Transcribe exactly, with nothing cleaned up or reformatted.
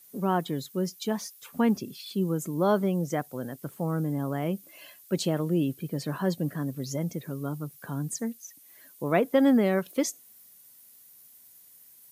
Rogers was just twenty. She was loving Zeppelin at the Forum in L A, but she had to leave because her husband kind of resented her love of concerts. Well, right then and there, fist